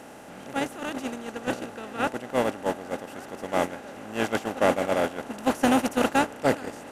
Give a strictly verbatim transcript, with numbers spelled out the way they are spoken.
Państwo rodziny nie do Wasilkowa. Podziękować Bogu za to wszystko, co mamy. Nieźle się układa na razie. Dwóch synów i córka? Tak jest.